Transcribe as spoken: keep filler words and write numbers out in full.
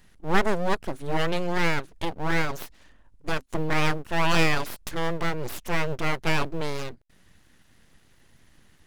What a look of yearning love it was that the mild gray eyes turned on the strong, dark-eyed man.